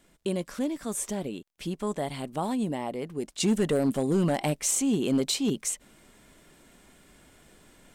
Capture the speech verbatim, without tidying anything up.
In a clinical study, people that had volume added with Juvederm Voluma X C in the cheeks